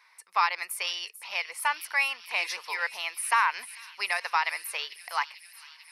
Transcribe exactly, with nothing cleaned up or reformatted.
vitamin C paired with sunscreen, paired Beautiful. with European sun, we know that vitamin C, like,